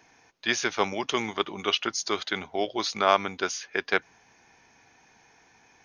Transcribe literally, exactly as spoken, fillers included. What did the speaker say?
Diese Vermutung wird unterstützt durch den Horusnamen des Hetep.